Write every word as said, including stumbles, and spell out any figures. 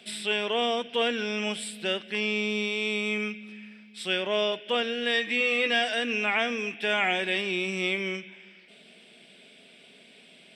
الصراط المستقيم صراط الذين أنعمت عليهم